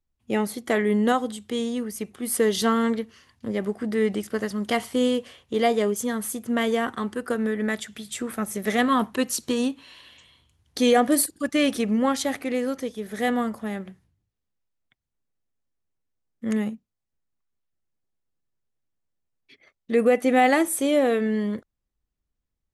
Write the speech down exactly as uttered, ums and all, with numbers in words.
Et ensuite, tu as le nord du pays où c'est plus euh, jungle. Il y a beaucoup de- d'exploitation de café. Et là, il y a aussi un site Maya, un peu comme euh, le Machu Picchu. Enfin, c'est vraiment un petit pays qui est un peu sous-coté et qui est moins cher que les autres et qui est vraiment incroyable. Ouais. Le Guatemala, c'est euh,